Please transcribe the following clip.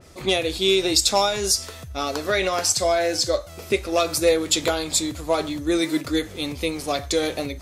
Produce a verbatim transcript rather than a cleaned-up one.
Looking at it here, these tyres, uh, they're very nice tyres, got thick lugs there which are going to provide you really good grip in things like dirt and the